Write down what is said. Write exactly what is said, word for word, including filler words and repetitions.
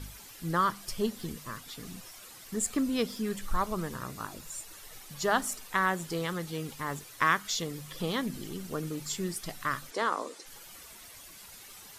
not taking actions. This can be a huge problem in our lives. Just as damaging as action can be when we choose to act out,